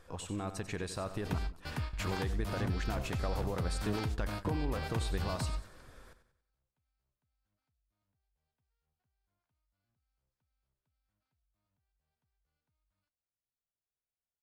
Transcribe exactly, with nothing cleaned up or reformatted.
osmnáct set šedesát jedna. Člověk by tady možná čekal hovor ve stylu, tak komu letos vyhlásí.